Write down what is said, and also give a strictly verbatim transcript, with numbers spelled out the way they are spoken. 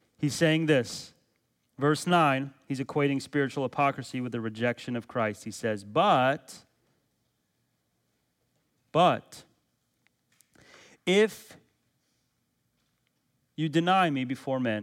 He's saying this. Verse nine, he's equating spiritual hypocrisy with the rejection of Christ. He says, but, but, if you deny me before men,